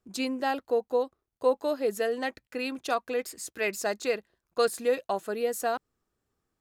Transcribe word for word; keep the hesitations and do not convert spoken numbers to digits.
Jindal cocoa cocoa hazelnut cream chocolate स्प्रेड्सा चेर कसल्योय ऑफरी आसा ?